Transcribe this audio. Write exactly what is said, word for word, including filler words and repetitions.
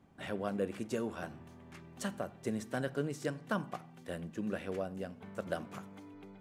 hewan dari kejauhan. Catat jenis tanda klinis yang tampak dan jumlah hewan yang terdampak.